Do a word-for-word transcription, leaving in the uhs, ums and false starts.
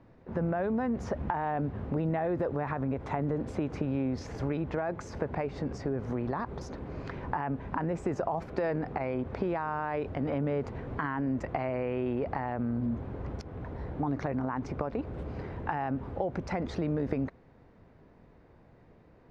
At the moment, um, we know that we're having a tendency to use three drugs for patients who have relapsed. Um, and this is often a P I, an I M I D, and a um, monoclonal antibody, um, or potentially moving